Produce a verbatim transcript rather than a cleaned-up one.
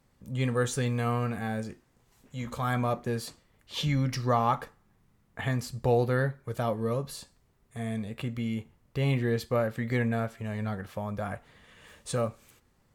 universally known as you climb up this huge rock, hence boulder, without ropes, and it could be dangerous, but if you're good enough, you know, you're not going to fall and die. So